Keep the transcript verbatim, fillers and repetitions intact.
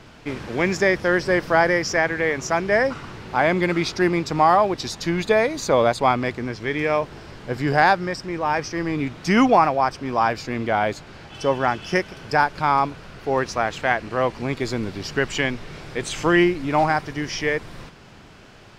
Wednesday, Thursday, Friday, Saturday, and Sunday. I am going to be streaming tomorrow, which is Tuesday, so that's why I'm making this video. If you have missed me live streaming and you do want to watch me live stream, guys, it's over on kick.com forward slash fat and broke. Link is in the description. It's free. You don't have to do shit.